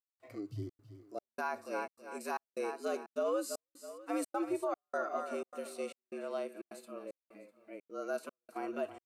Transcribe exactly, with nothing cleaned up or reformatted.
Exactly, exactly. Like those, I mean, some people are okay with their station in their life, and that's totally okay, right? That's totally fine, but